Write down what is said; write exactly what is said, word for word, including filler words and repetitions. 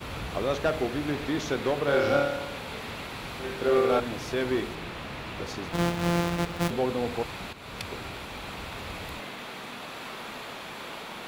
Ali znaš kako, u Bibliji piše, dobra je žena, treba da radi na sebi, da se Bog da mu pomoći.